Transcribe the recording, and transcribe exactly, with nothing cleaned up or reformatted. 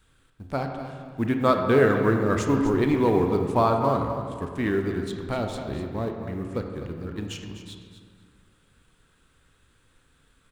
In fact, we did not dare bring our swooper any lower than five miles, for fear that its capacity might be reflected in their instruments.